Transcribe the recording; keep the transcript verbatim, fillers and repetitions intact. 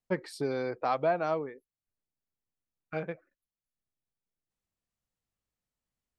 فيكس تعبان قوي.